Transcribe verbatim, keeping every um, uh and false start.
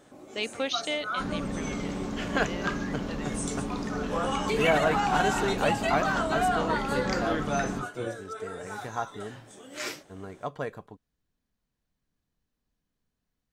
They pushed it and they proved it. That is. Yeah, like honestly, I I, I still like play games this day. Like I can hop in and like I'll play a couple.